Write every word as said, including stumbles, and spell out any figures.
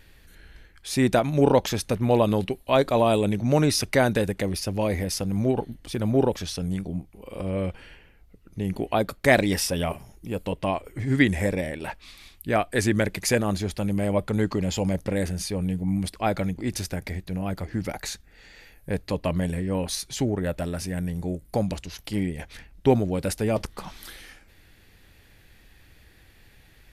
siitä murroksesta, että me ollaan oltu aika lailla niin kuin monissa käänteitä kävissä vaiheissa, niin mur, siinä murroksessa niin kuin, öö, niin kuin aika kärjessä ja, ja tota, hyvin hereillä. Ja esimerkiksi sen ansiosta niin meidän vaikka nykyinen somepresenssi on niin kuin mun mielestä aika niin kuin itsestään kehittynyt aika hyväksi. Että tota, meillä ei ole suuria tällaisia niin kuin kompastuskiviä. Tuomo voi tästä jatkaa.